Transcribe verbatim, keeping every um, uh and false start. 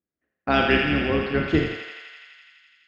Ah, Brave New World creo que